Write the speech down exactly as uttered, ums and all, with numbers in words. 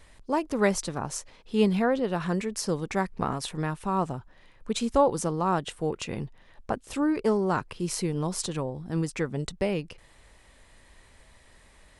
Like the rest of us, he inherited a hundred silver drachmas from our father, which he thought was a large fortune, but through ill luck he soon lost it all, and was driven to beg.